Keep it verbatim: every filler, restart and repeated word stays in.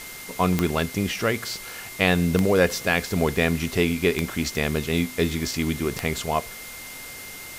unrelenting strikes. And the more that stacks, the more damage you take. You get increased damage. And you, as you can see, we do a tank swap.